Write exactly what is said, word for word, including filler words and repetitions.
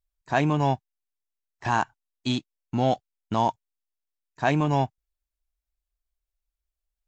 買い物、か、い、も、の、買い物。